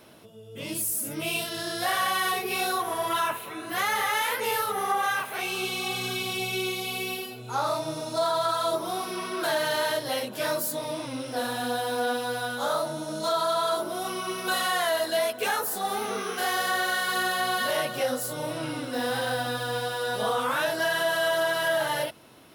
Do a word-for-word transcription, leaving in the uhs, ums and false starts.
بسم الله الرحمن الرحيم اللهم لك صمنا اللهم لك صمنا لك صمنا